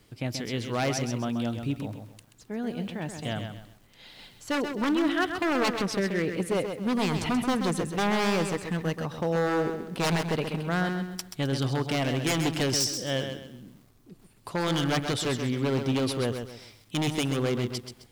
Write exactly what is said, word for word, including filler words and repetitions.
Cancer, cancer is, is rising, rising among young, young people. people. It's really interesting. Yeah. So when you have colorectal surgery, is it really intensive? Does it vary? Is there kind of like a whole gamut that it can run? Yeah, there's a whole gamut. Again, because uh, colon and rectal surgery really deals with anything related